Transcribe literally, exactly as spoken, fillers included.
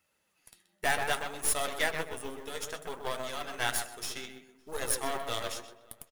در دهمین سالگرد بزرگداشت قربانیان نسل‌کشی او اظهار داشت.